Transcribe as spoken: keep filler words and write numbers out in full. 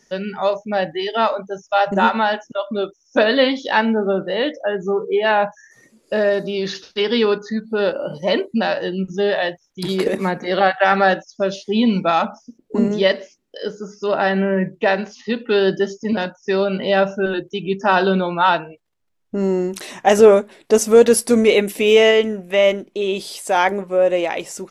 auf Madeira und das war mhm. damals noch eine völlig andere Welt, also eher äh, die stereotype Rentnerinsel, als die okay. Madeira damals verschrien war. Und mhm. jetzt ist es so eine ganz hippe Destination eher für digitale Nomaden. Hm. Also das würdest du mir empfehlen, wenn ich sagen würde, ja, ich suche